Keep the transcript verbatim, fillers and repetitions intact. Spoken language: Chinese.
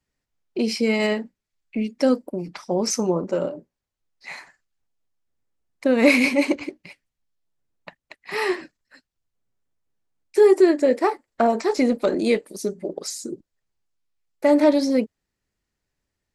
一些鱼的骨头什么的。对，对对对，他呃，他其实本业不是博士，但他就是